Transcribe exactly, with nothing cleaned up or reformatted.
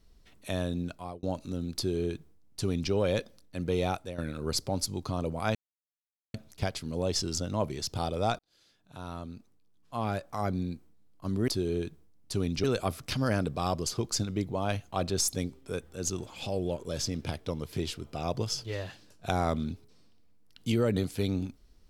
and I want them to to enjoy it and be out there in a responsible kind of way. Catch and release is an obvious part of that. Um, I, I'm I'm really to to enjoy it. I've come around to barbless hooks in a big way. I just think that there's a whole lot less impact on the fish with barbless. Yeah. Um, Euro nymphing,